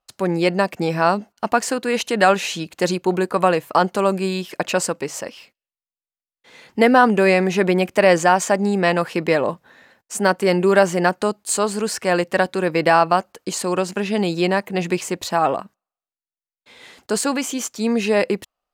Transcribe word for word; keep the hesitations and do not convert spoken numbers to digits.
aspoň jedna kniha a pak jsou tu ještě další, kteří publikovali v antologiích a časopisech. Nemám dojem, že by některé zásadní jméno chybělo. Snad jen důrazy na to, co z ruské literatury vydávat, jsou rozvrženy jinak, než bych si přála. To souvisí s tím, že i